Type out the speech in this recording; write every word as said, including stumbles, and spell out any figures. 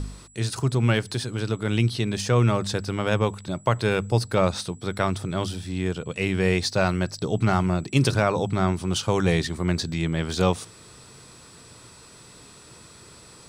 is het goed om even tussen... We zullen ook een linkje in de show notes zetten, maar we hebben ook een aparte podcast op het account van Elsevier E W staan met de opname, de integrale opname van de schoollezing voor mensen die hem even zelf